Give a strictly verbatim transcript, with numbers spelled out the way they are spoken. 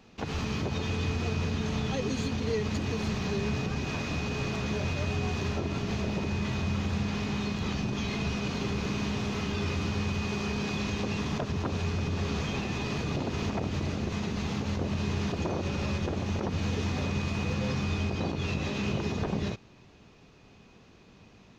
Ay özür dilerim, çok özür dilerim.